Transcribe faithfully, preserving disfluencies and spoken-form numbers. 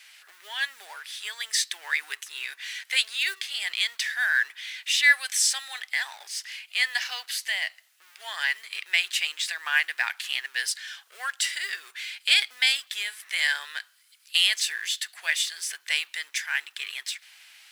one more healing story with you that you can, in turn, share with someone else in the hopes that, one, it may change their mind about cannabis, or two, it may give them answers to questions that they've been trying to get answered.